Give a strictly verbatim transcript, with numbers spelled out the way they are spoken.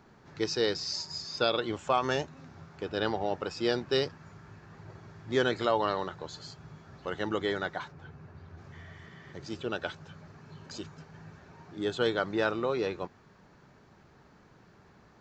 que ese ser infame que tenemos como presidente dio en el clavo con algunas cosas. Por ejemplo, que hay una casta. Existe una casta. Existe. Y eso hay que cambiarlo y hay que